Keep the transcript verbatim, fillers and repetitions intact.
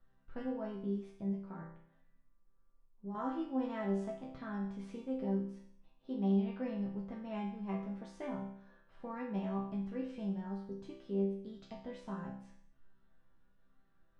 put away these in the cart. While he went out a second time to see the goats, he made an agreement with the man who had them for sale, for a male and three females with two kids each at their sides.